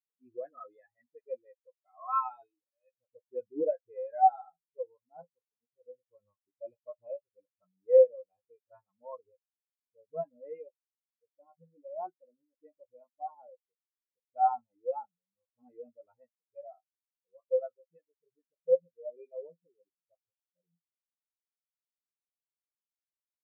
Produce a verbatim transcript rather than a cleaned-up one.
y bueno, había gente que le tocaba esa cuestión dura que era sobornar, porque muchas veces pues, en los hospitales pasa eso, que los camilleros, la gente que está en la morgue, pues bueno, ellos están haciendo ilegal, pero al mismo tiempo se dan paja de que están ayudando, no están ayudando a la gente, que era, te voy a cobrar doscientos, trescientos pesos, te voy a abrir la bolsa y verificar que está bien.